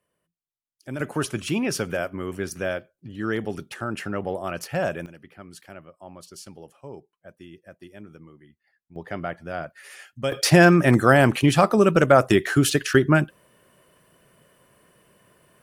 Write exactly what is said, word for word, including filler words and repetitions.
And then, of course, the genius of that move is that you're able to turn Chernobyl on its head, and then it becomes kind of a, almost a symbol of hope at the at the end of the movie. We'll come back to that. But Tim and Graham, can you talk a little bit about the acoustic treatment?